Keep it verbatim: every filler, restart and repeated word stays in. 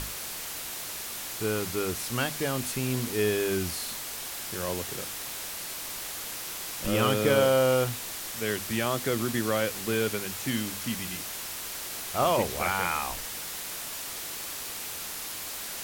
The the SmackDown team is here. I'll look it up. Bianca. Uh, there's Bianca, Ruby Riott, Liv, and then two T B D. Oh wow.